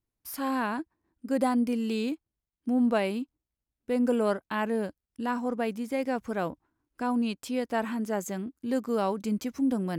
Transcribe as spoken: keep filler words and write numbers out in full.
शाहआ गोदान दिल्ली, मुम्बाई, बेंगाल'र आरो लाह'र बायदि जायगाफोराव गावनि थिएटार हानजाजों लोगोआव दिन्थिफुंदोंमोन।